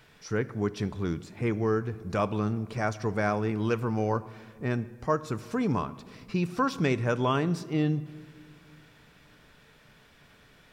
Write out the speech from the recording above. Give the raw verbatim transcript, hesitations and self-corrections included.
which includes Hayward, Dublin, Castro Valley, Livermore, and parts of Fremont. He first made headlines in